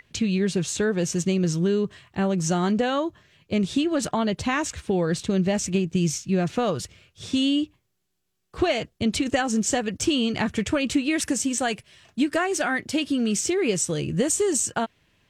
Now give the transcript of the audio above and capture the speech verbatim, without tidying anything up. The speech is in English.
two years of service. His name is Lou Elizondo, and he was on a task force to investigate these U F Os. He quit in two thousand seventeen after twenty-two years because he's like, you guys aren't taking me seriously. This is uh,